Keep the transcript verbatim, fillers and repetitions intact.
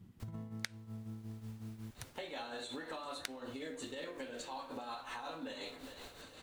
Hey guys, Rick Osborne here. Today we're going to talk about how to make